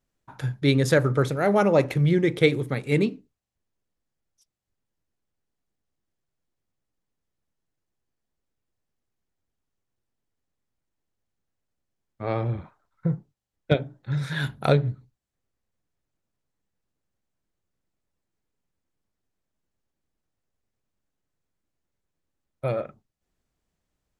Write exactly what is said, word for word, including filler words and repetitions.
being a severed person, or I want to like communicate with my innie. Oh. I, uh,